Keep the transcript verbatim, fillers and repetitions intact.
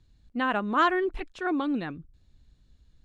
not a modern picture among them.